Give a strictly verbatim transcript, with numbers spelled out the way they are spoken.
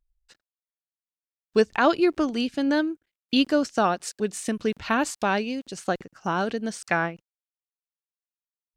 Without your belief in them, ego thoughts would simply pass by you just like a cloud in the sky.